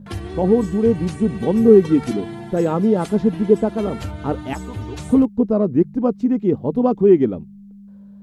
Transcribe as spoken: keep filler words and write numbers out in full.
শহর জুড়ে বিদ্যুৎ বন্ধ হয়ে গিয়েছিল, তাই আমি আকাশের দিকে তাকালাম আর এত লক্ষ লক্ষ তারা দেখতে পাচ্ছি দেখে হতবাক হয়ে গেলাম।